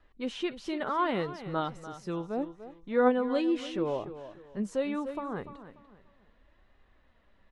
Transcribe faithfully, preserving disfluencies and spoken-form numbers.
Your ship's in irons, Master Silver. You're on a lee shore, and so you'll find.